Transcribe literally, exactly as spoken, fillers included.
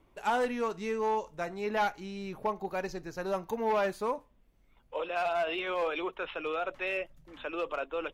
Adrio, Diego, Daniela y Juan Cucarese te saludan. ¿Cómo va eso? Hola Diego, el gusto de saludarte. Un saludo para todos los